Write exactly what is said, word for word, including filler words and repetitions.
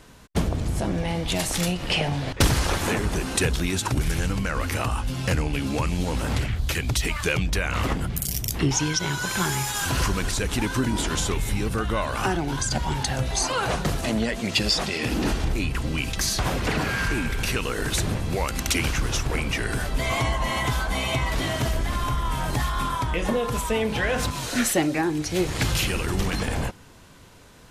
Some men just need killing. They're the deadliest women in America, and only one woman can take them down. Easy as apple pie. From executive producer Sofia Vergara. I don't want to step on toes. And yet you just did. Eight weeks. Eight killers. One dangerous ranger. Isn't it the same dress? The same gun, too. Killer women.